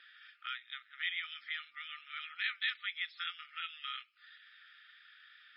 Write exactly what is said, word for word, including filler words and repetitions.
a video of him growing. Well, they'll definitely get something a little, uh,